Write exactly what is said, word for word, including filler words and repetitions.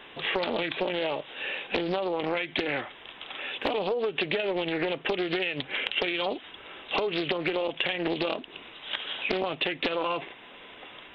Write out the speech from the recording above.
front, let me point it out. There's another one right there. That'll hold it together when you're going to put it in, so you don't, hoses don't get all tangled up. You want to take that off.